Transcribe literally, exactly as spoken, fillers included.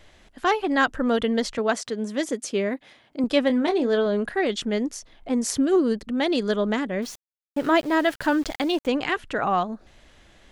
If I had not promoted Mister Weston's visits here, and given many little encouragements, and smoothed many little matters, it might not have come to anything after all.